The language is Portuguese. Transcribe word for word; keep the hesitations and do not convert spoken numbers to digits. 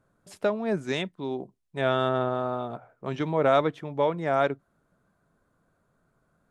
citar um exemplo, ah, onde eu morava tinha um balneário